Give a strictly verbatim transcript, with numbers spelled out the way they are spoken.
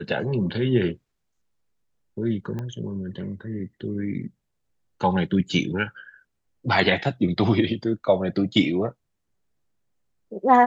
Chẳng nhìn thấy gì. Có gì có nói xung quanh mình chẳng thấy gì. Tôi câu này tôi chịu đó. Bà giải thích giùm tôi đi, tôi câu này tôi chịu á.